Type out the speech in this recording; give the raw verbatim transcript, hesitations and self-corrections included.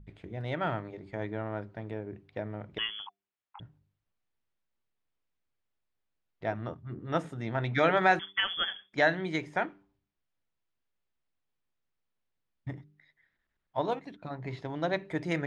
gerekiyor. Yani yememem gerekiyor. Görmemezlikten gel gelme gel yani na- nasıl diyeyim? Hani görmemez gelmeyeceksem olabilir kanka işte. Bunlar hep kötü yemek.